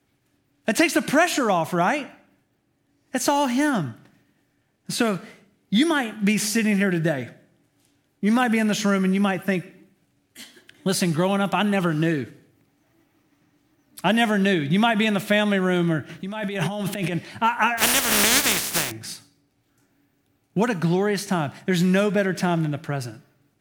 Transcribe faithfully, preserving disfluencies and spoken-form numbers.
It takes the pressure off, right? It's all him. So you might be sitting here today. You might be in this room and you might think, listen, growing up, I never knew. I never knew. You might be in the family room or you might be at home thinking, I, I, I never knew these things. What a glorious time. There's no better time than the present.